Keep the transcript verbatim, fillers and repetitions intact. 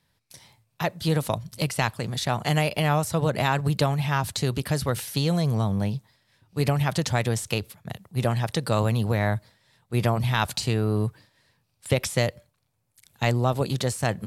Uh, beautiful. Exactly, Michelle. And I, and I also would add, we don't have to, because we're feeling lonely, we don't have to try to escape from it. We don't have to go anywhere. We don't have to fix it. I love what you just said.